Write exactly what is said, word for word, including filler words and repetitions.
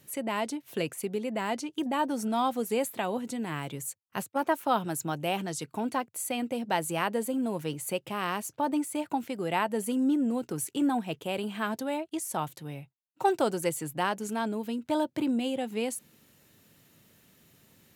praticidade, flexibilidade e dados novos extraordinários. As plataformas modernas de Contact Center baseadas em nuvens C K As podem ser configuradas em minutos e não requerem hardware e software. Com todos esses dados na nuvem pela primeira vez,